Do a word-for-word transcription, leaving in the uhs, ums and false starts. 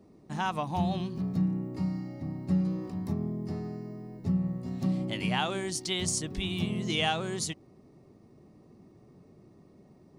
Have a home, and the hours disappear, the hours are